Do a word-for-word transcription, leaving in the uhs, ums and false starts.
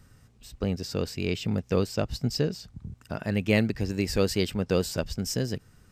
spleens association with those substances. Uh, and again, because of the association with those substances, it